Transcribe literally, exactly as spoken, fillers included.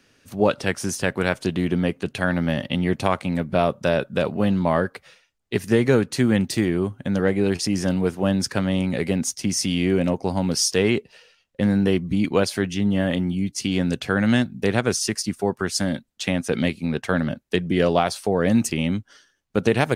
what Texas Tech would have to do to make the tournament, and you're talking about that that win mark. If they go two and two in the regular season with wins coming against T C U and Oklahoma State, and then they beat West Virginia and U T in the tournament, they'd have a sixty-four percent chance at making the tournament. They'd be a last four in team, but they'd have a